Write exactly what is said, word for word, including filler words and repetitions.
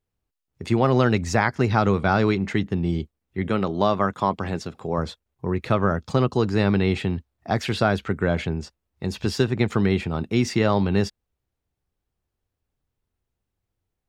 If you want to learn exactly how to evaluate and treat the knee, you're going to love our comprehensive course where we cover our clinical examination, exercise progressions, and specific information on A C L, meniscus,